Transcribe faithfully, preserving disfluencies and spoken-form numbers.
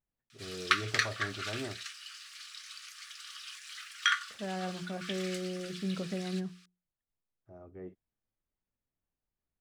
Eh, ¿y esto fue hace muchos años? Será a lo mejor hace cinco o seis años. Ah, ok.